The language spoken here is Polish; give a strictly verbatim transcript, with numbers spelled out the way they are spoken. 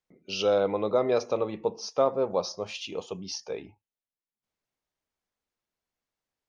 że monogamia stanowi podstawę własności osobistej